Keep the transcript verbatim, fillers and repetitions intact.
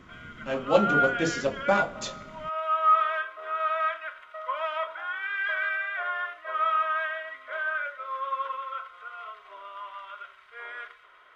I wonder what this is about.